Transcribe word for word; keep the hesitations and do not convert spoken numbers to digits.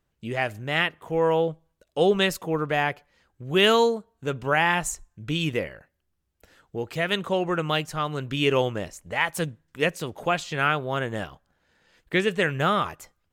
You have Matt Corral, Ole Miss quarterback. Will the brass be there? Will Kevin Colbert and Mike Tomlin be at Ole Miss? That's a that's a question I want to know. Because if they're not,